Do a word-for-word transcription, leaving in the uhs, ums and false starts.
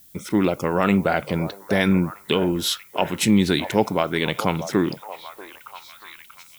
through like a running back, and then those opportunities that you talk about, they're going to come through.